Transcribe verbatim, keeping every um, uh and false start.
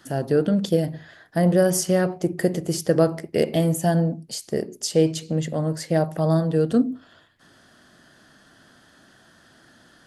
Mesela diyordum ki hani biraz şey yap, dikkat et, işte bak e, ensen işte şey çıkmış, onu şey yap falan diyordum.